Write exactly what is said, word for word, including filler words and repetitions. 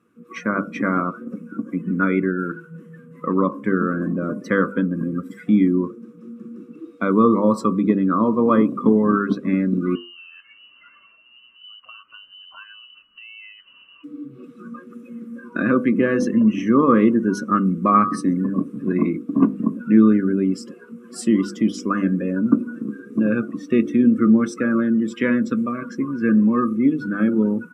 Chop Chop, Igniter, Eruptor, and uh, Terrafin, to name a few. I will also be getting all the light cores and the I hope you guys enjoyed this unboxing of the newly released Series two Slam Band. And I hope you stay tuned for more Skylanders Giants unboxings and more reviews, and I will